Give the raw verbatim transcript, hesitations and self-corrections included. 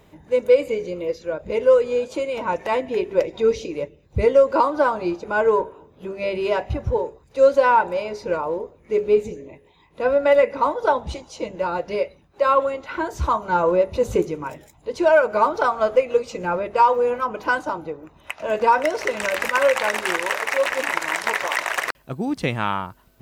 သင်ပေးစေခြင်းနဲ့ဆိုတော့ဘယ်လိုအရေးချင်းတွေဟာတိုင်းပြည်အတွက်အကျိုးရှိတယ်ဘယ်လိုခေါင်းဆောင်တွေကျမတို့လူငယ်တွေကဖြစ်ဖို့စ조사ရမယ်ဆိုတာကိုသင်ပေးစေခြင်းတယ်ဒါပေမဲ့လည်းခေါင်းဆောင်ဖြစ်ချင်တာတဲ့တာဝန်ထမ်းဆောင်တာပဲဖြစ်စေခြင်းပါတယ်တချို့ကတော့ခေါင်းဆောင်တော့သိလို့ချင်တာပဲတာဝန်တော့မထမ်းဆောင်ကြဘူးအဲ့တော့ဒါမျိုးဆိုရင်တော့ကျမတို့တိုင်းပြည်ကိုအကျိုးပြုနိုင်မှာမဟုတ်ပါဘူးအခုအချိန်ဟာ